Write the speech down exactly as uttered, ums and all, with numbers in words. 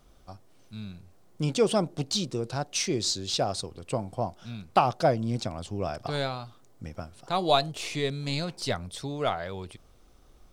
啊，嗯，你就算不记得他确实下手的状况，嗯，大概你也讲得出来吧？对啊，没办法，他完全没有讲出来，我觉得